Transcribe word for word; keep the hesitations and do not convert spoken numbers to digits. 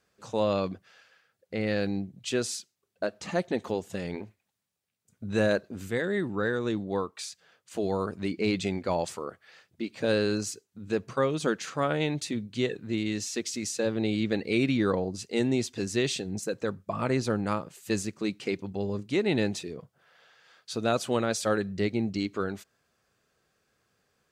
club, and just a technical thing that very rarely works for the aging golfer, because the pros are trying to get these sixty, seventy, even eighty year olds in these positions that their bodies are not physically capable of getting into. So that's when I started digging deeper and